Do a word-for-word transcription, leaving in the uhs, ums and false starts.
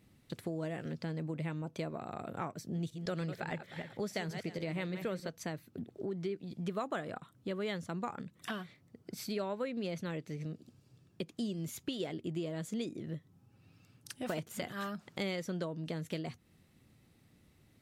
två åren, utan jag bodde hemma till jag var ja, nitton ungefär. Och sen så flyttade jag hemifrån, så att så här, och det, det var bara jag. Jag var ju ensam barn. Ah. Så jag var ju mer snarare ett, liksom, ett inspel i deras liv jag på ett sätt. Ah. Eh, som de ganska lätt